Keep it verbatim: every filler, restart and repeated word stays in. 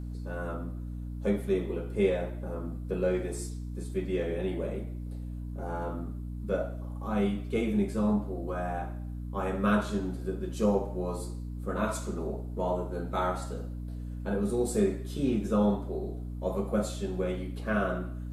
Um, hopefully it will appear um, below this, this video anyway. Um, but I gave an example where I imagined that the job was for an astronaut rather than barrister. And it was also a key example of a question where you can